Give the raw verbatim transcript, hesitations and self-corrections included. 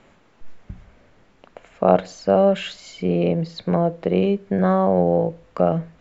форсаж семь смотреть на окко